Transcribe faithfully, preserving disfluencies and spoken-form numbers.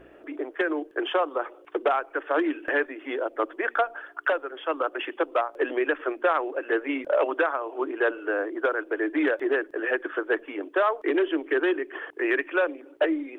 بإمكانه إن شاء الله بعد تفعيل هذه التطبيقة قادر إن شاء الله باش يتبع الملف نتاعه الذي أودعه إلى الإدارة البلدية خلال الهاتف الذكي نتاعه. ينجم كذلك يركلامي أي